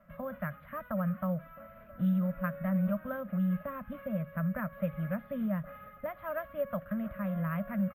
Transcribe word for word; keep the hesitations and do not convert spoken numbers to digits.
โทษจากชาติตะวันตก อี ยู ผลักดันยกเลิกวีซ่าพิเศษสำหรับเศรษฐีรัสเซียและชาวรัสเซียตกค้างในไทยหลายพัน